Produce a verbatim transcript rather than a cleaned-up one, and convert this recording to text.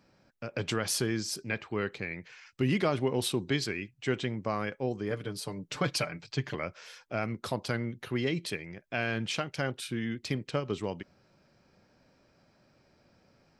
addresses, networking, but you guys were also busy, judging by all the evidence on Twitter in particular, um, content creating. And shout out to Tim Tubb as well.